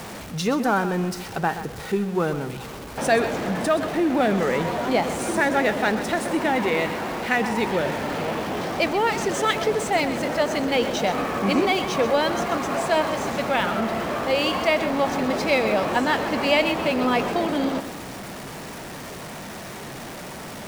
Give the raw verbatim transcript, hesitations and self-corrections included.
Jill Diamond about the poo wormery. So, dog poo wormery? Yes. Sounds like a fantastic idea. How does it work? It works exactly the same as it does in nature. Mm-hmm. In nature, worms come to the surface of the ground, they eat dead and rotting material, and that could be anything like fallen